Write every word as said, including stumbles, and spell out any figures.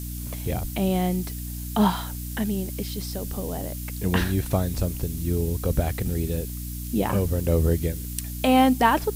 Yeah. And, oh, I mean, it's just so poetic. And when you find something, you'll go back and read it yeah. over and over again. And that's what